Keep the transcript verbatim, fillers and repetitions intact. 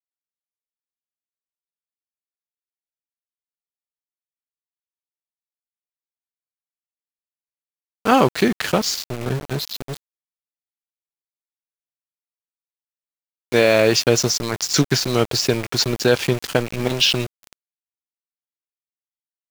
Ah, okay, krass. Ja, ich weiß, was du meinst. Zug ist immer ein bisschen, du bist mit sehr vielen fremden Menschen.